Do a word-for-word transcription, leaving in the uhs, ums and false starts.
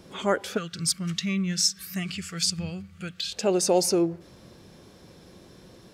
heartfelt and spontaneous thank you, first of all, but tell us also